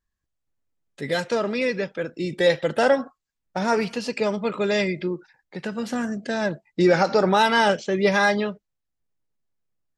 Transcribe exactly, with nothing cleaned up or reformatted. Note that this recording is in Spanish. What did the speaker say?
Te quedaste dormido y, desper- y te despertaron. Ajá, vístese que vamos para el colegio y tú, ¿qué está pasando y tal? Y ves a tu hermana hace diez años.